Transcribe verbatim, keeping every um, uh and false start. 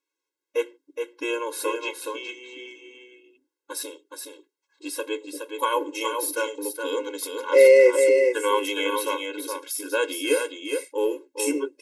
é, é ter a noção, de, noção que, de que, assim, assim, de saber, de saber qual é o dinheiro que você está colocando nesse caso. É, é, não é um dinheiro, só, dinheiro que você precisaria, ou, ou que,